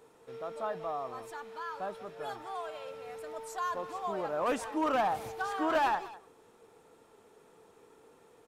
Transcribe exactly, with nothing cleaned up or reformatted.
Tacaj balo. Kaj po te? Skóre, oj skórę! Skórę!